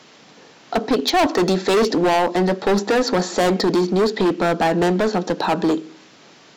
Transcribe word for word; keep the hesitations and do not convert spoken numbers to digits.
A picture of the defaced wall and the posters was sent to this newspaper by members of the public.